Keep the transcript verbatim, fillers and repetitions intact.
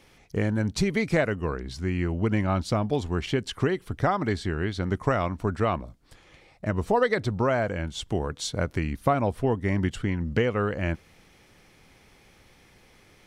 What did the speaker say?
And in T V categories, the winning ensembles were Schitt's Creek for comedy series and The Crown for drama. And before we get to Brad and sports, at the Final Four game between Baylor and